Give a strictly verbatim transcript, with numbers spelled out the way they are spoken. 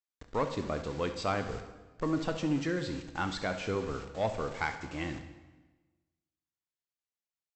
Brought to you by Deloitte Cyber. From Metuchen, New Jersey, I'm Scott Schober, author of Hacked Again.